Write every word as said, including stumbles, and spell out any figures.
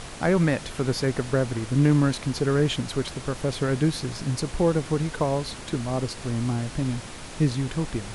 I omit, for the sake of brevity, the numerous considerations which the professor adduces in support of what he calls, too modestly in my opinion, his utopia.